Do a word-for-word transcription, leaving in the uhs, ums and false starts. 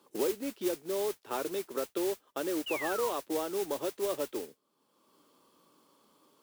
વૈદિક યજ્ઞો, ધાર્મિક વ્રતો અને ઉપહારો આપવાનું મહત્વ હતું.